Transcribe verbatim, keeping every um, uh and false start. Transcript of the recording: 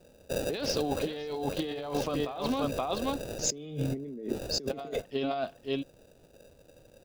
Esse, o que, o que é o fantasma? O fantasma? Sim, ele mesmo. Ele, ele,